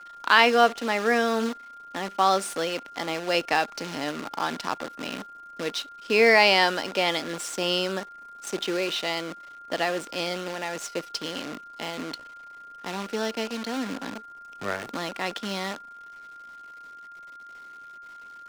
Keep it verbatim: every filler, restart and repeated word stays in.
I go up to my room, and I fall asleep, and I wake up to him on top of me, which here I am again in the same situation that I was in when I was fifteen, and I don't feel like I can tell anyone. Right. Like, I can't.